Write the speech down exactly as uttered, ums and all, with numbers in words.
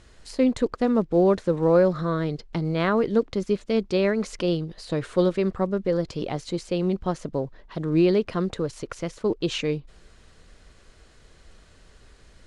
soon took them aboard the Royal Hind, and now it looked as if their daring scheme, so full of improbability as to seem impossible, had really come to a successful issue.